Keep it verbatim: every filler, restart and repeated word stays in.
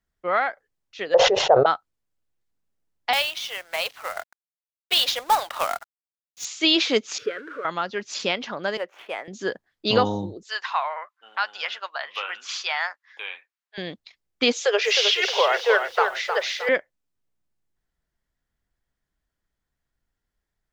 婆指的是什么 ？A 是媒婆 ，B 是孟婆 ，C 是钱婆吗？就是虔诚的那个虔字，一个虎字头，哦、然后底下是个文，是不是钱？对，嗯。第四个是师婆，就是老师的师。